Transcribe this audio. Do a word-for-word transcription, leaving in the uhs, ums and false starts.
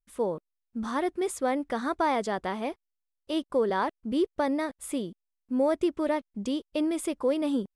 Four Bharat में स्वर्ण कहाँ पाया जाता है? ए कोलार, बी पन्ना, सी मोतीपुरा, डी इनमें से कोई नहीं।